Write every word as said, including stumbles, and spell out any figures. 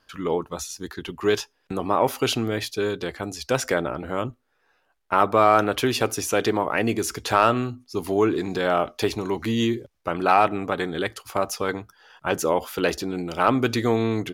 to Load, was ist Vehicle to Grid, nochmal auffrischen möchte, der kann sich das gerne anhören. Aber natürlich hat sich seitdem auch einiges getan, sowohl in der Technologie, beim Laden, bei den Elektrofahrzeugen, als auch vielleicht in den Rahmenbedingungen.